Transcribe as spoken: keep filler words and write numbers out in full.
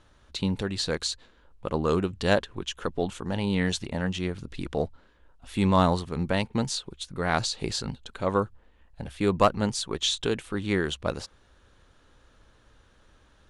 eighteen thirty-six, but a load of debt which crippled for many years the energy of the people, a few miles of embankments which the grass hastened to cover, and a few abutments which stood for years by the